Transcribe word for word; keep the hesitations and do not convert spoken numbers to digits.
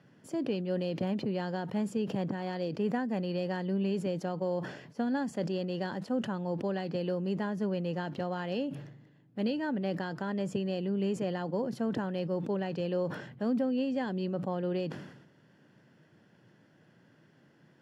စစ်တွေမျိုးနဲ့ဗျိုင်းဖြူရွာကဖမ်းဆီးခံထားရတဲ့ဒေသခံတွေကလူ၄၀ကျော်ကိုဇွန်လ၁၁ရက်နေ့ကအချုပ်ထောင်ကိုပို့လိုက်တယ်လို့မိသားစုဝင်တွေကပြောပါတယ်။မနေ့ကမနေ့ကကားနဲ့စီးနဲ့လူ၄၀လောက်ကိုအချုပ်ထောင်တွေကိုပို့လိုက်တယ်လို့လုံခြုံရေးရအမည်မဖော်လို့တဲ့